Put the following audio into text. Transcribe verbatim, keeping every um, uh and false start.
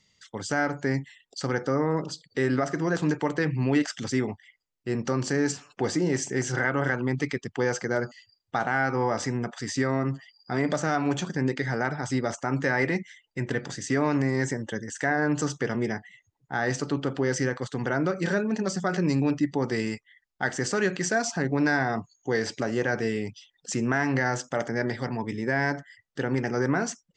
esforzarte. Sobre todo, el básquetbol es un deporte muy explosivo. Entonces, pues sí, es, es raro realmente que te puedas quedar parado, haciendo una posición. A mí me pasaba mucho que tenía que jalar así bastante aire entre posiciones, entre descansos, pero mira, a esto tú te puedes ir acostumbrando y realmente no hace falta ningún tipo de accesorio, quizás alguna pues playera de sin mangas para tener mejor movilidad, pero mira, lo demás